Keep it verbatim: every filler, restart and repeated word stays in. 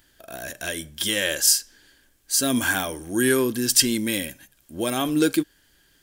I, I guess, somehow reel this team in. What I'm looking